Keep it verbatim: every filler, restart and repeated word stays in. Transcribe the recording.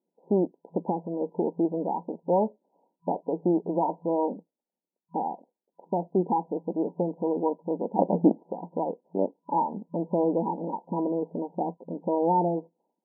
heat suppressing those cool freezing gases first, but the heat is also uh, stress-free toxicity essentially works as a type of heat stress, right? Yep. Um, and so you're having that combination effect, and so a lot of